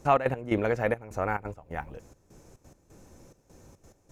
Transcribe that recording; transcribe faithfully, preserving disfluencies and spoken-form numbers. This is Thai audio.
เข้าได้ทั้งยิมแล้วก็ใช้ได้ทั้งซาวน่าทั้งสองอย่างเลย